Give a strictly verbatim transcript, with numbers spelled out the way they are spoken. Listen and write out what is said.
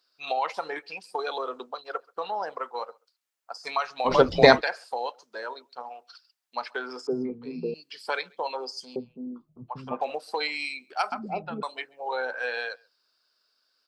mostra meio quem foi a loira do banheiro, porque eu não lembro agora. Assim, mas mostra tem até foto dela, então umas coisas assim bem diferentonas, assim, mostrando como foi a vida, não mesmo é, é